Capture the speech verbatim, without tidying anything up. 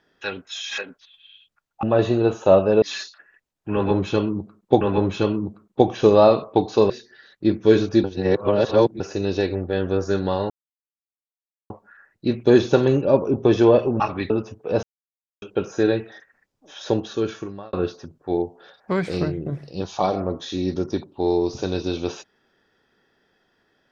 certos. O mais engraçado era que não vamos chamar, pouco, não vamos chamar, pouco saudável, pouco saudáveis, e depois do tipo, é, agora já as cenas é que me vêm fazer mal, e depois também, oh, e depois eu, o árbitro, tipo, essas pessoas parecerem, são pessoas formadas, tipo, Pois, pois, em, pois. em fármacos e do tipo, cenas das vacinas.